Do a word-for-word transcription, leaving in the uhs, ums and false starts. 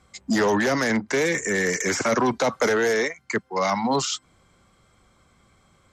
Y obviamente eh, esa ruta prevé que podamos